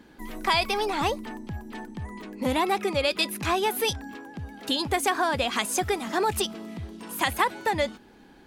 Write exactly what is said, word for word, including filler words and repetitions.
変えてみない？ムラなく塗れて使いやすいティント処方で発色長持ち。ささっと塗って